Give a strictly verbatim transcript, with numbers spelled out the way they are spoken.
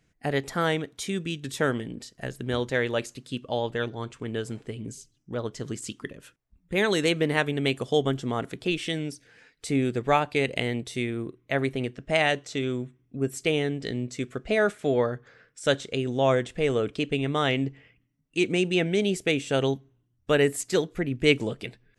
at a time to be determined, as the military likes to keep all of their launch windows and things relatively secretive. Apparently, they've been having to make a whole bunch of modifications to the rocket and to everything at the pad to withstand and to prepare for such a large payload, keeping in mind it may be a mini space shuttle, but it's still pretty big looking.